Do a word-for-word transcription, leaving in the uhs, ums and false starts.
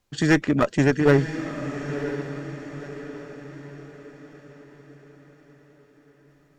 चीजें की चीजें थी भाई।